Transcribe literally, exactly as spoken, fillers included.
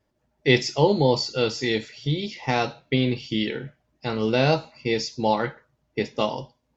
It's almost as if he had been here, and left his mark, he thought.